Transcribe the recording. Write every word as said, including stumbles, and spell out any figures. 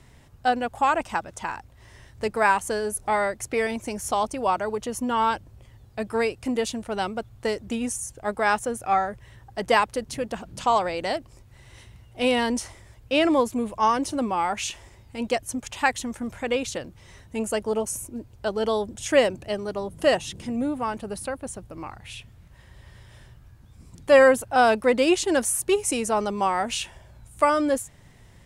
an aquatic habitat. The grasses are experiencing salty water, which is not a great condition for them, but the, these our grasses are adapted to tolerate it. And animals move on to the marsh and get some protection from predation. Things like little, a little shrimp and little fish can move onto the surface of the marsh. There's a gradation of species on the marsh from this